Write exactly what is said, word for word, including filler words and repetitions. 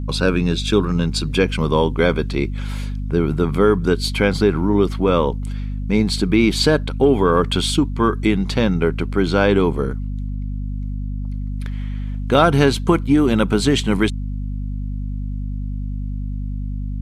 having his children in subjection with all gravity. The, the verb that's translated ruleth well means to be set over or to superintend or to preside over. God has put you in a position of